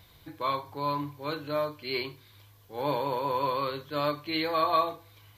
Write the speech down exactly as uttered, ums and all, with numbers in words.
Pakom Hozaki Hozaki